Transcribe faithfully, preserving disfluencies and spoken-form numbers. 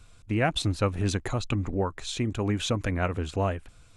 The absence of his accustomed work seemed to leave something out of his life.